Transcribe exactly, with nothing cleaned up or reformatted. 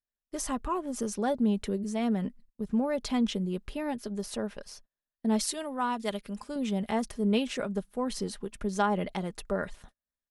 This hypothesis led me to examine with more attention the appearance of the surface, and I soon arrived at a conclusion as to the nature of the forces which presided at its birth.